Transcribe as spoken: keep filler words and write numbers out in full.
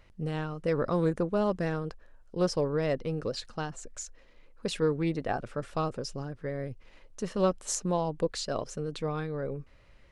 Now there were only the well-bound, little-read English classics, which were weeded out of her father's library to fill up the small bookshelves in the drawing-room.